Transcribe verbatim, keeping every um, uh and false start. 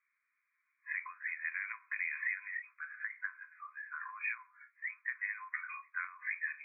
Se consideraron creaciones imperfectas en su desarrollo, sin tener un resultado final